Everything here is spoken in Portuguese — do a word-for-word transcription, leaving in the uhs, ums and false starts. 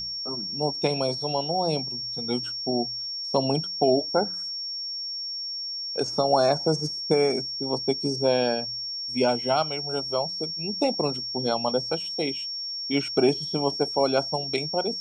Não tem mais uma, não lembro, entendeu? Tipo, são muito poucas. São essas, e se, se você quiser viajar mesmo de avião, você não tem para onde correr, é uma dessas três. E os preços, se você for olhar, são bem parecidos.